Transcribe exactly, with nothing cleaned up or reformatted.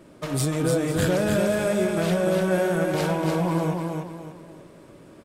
زیر خیمه